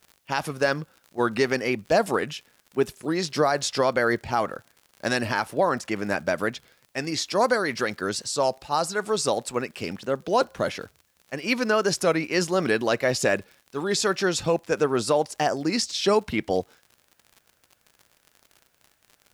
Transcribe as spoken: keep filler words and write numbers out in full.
Half of them were given a beverage with freeze-dried strawberry powder, and then half weren't given that beverage, and these strawberry drinkers saw positive results when it came to their blood pressure. And even though the study is limited, like I said, the researchers hope that the results at least show people